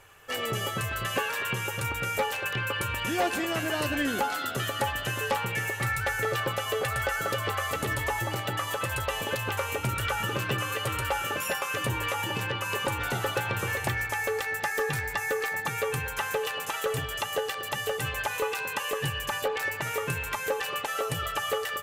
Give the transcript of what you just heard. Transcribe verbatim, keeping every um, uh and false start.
जियो सिंह बिरादरी